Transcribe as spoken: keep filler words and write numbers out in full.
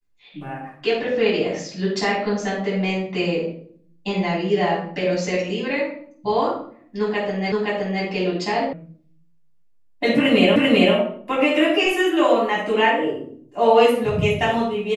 Va. ¿Qué preferirías? ¿Luchar constantemente en la vida, pero ser libre? ¿O nunca tener que luchar? El primero, primero, porque creo que eso es lo natural o es lo que estamos viviendo.